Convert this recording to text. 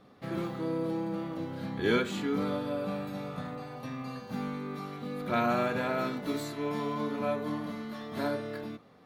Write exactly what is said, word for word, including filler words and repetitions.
Jošua vkládám tu svou hlavu tak